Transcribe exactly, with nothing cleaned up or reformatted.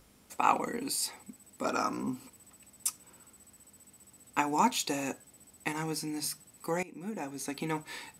hours. But, um, I watched it, and I was in this great mood. I was like, you know,